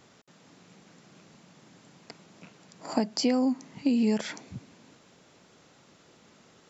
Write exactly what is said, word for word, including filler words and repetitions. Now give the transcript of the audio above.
хотел йир